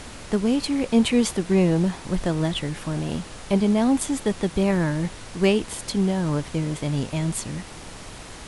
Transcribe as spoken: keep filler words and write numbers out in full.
The waiter enters the room with a letter for me and announces that the bearer waits to know if there is any answer.